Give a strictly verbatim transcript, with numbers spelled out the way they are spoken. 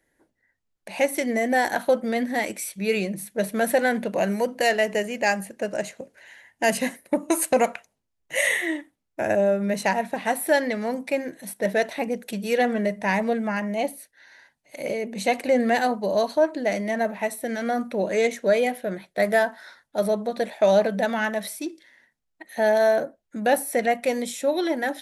بحيث ان انا اخد منها experience، بس مثلا تبقى المدة لا تزيد عن ستة اشهر عشان بصراحة آه، مش عارفة، حاسة ان ممكن استفاد حاجات كتيرة من التعامل مع الناس آه، بشكل ما او باخر، لان انا بحس ان انا انطوائية شوية، فمحتاجة اظبط الحوار ده مع نفسي. آه، بس لكن الشغل نفسه